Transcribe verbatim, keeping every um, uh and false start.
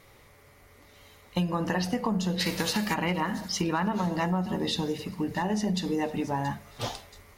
En contraste con su exitosa carrera, Silvana Mangano atravesó dificultades en su vida privada.